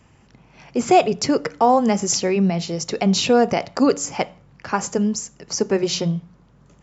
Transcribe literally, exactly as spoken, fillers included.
It said it took all necessary measures to ensure that goods had customs supervision